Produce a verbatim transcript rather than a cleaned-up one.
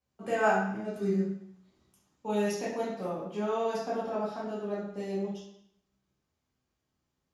¿Cómo te va en lo tuyo? Pues te cuento, yo he estado trabajando durante mucho